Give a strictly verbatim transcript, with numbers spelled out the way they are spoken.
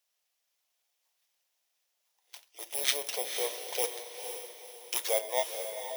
Le D J Trépé également.